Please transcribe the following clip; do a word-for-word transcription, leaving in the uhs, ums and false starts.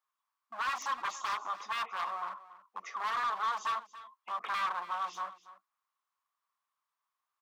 Wezen bestaat uit twee termen, het gewone wezen en klare wezen.